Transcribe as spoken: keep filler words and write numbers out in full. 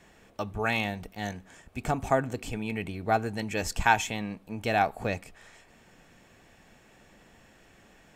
a brand and become part of the community rather than just cash in and get out quick.